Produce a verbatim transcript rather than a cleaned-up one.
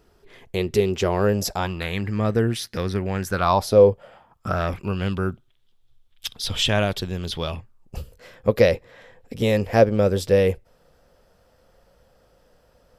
And Din Djarin's unnamed mothers, those are ones that I also uh, remembered. So shout out to them as well. Okay, again, happy Mother's Day.